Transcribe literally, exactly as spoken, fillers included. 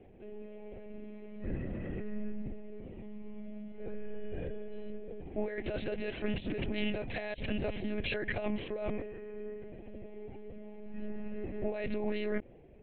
Where does the difference between the past and the future come from? Why do we